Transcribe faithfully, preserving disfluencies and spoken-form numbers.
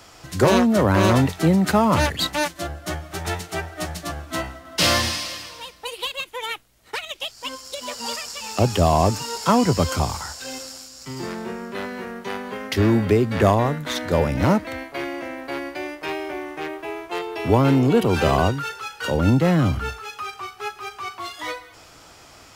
Going around in cars. A dog out of a car. Two big dogs going up. One little dog going down.